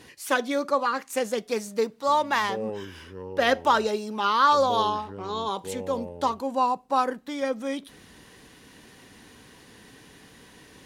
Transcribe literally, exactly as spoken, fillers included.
Sadílková chce zetě s diplomem. Božo. Pepa je jí málo. No, a přitom taková partie, viď?